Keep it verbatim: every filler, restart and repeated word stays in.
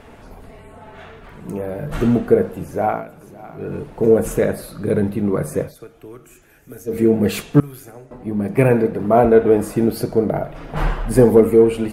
é, democratizado, é, com acesso, garantindo o acesso a todos, mas havia uma explosão e uma grande demanda do ensino secundário. Desenvolveu os